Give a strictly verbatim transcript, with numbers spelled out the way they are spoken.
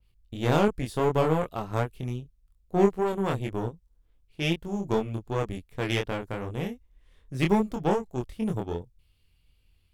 ইয়াৰ পিছৰবাৰৰ আহাৰখিনি ক'ৰ পৰানো আহিব সেইটোও গম নোপোৱা ভিক্ষাৰী এটাৰ কাৰণে জীৱনটো বৰ কঠিন হ'ব।